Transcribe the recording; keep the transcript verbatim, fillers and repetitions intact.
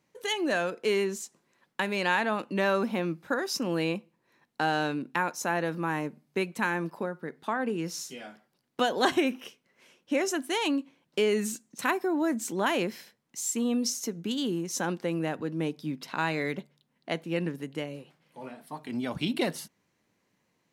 The thing, though, is, I mean, I don't know him personally um, outside of my big-time corporate parties. Yeah. But, like, here's the thing, is Tiger Woods' life seems to be something that would make you tired at the end of the day. Well, that fucking, yo, he gets...